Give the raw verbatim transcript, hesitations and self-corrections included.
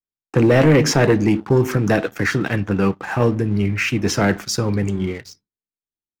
The letter excitedly pulled from that official envelope held the news she desired for so many years.